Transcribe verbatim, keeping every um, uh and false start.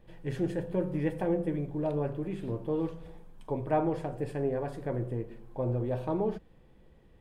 es un sector directamente vinculado al turismo. Todos compramos artesanía, básicamente, cuando viajamos.